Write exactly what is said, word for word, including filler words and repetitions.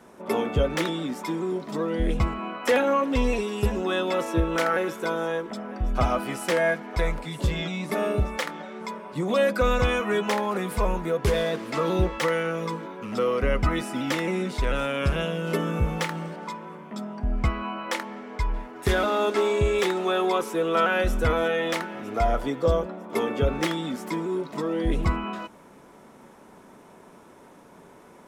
On your knees to pray. Tell me when was the last time have you said thank you, Jesus? You wake up every morning from your bed, no prayer, no appreciation. Tell me when was the last time have you got on your knees to pray?